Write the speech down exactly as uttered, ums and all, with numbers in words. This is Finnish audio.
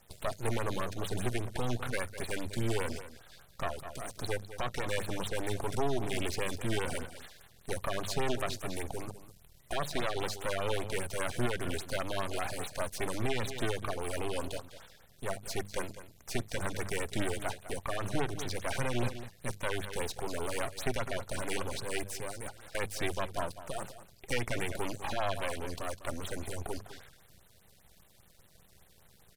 nimenomaan semmoisen hyvin konkreettisen työn kautta, että se pakenee semmoiseen niin kuin ruumiilliseen työhön, joka on selvästi niin kuin asiallista ja oikeaa ja hyödyllistä ja maanläheistä, että siinä on mies, työkalu ja luonto, ja sitten, sitten hän tekee työtä, joka on hyödyksi sekä hänelle että yhteiskunnalle, ja sitä kautta hän ilmaisee itseään ja etsii vapauttaan, eikä niin kuin haaveilun tai tämmöisen jonkun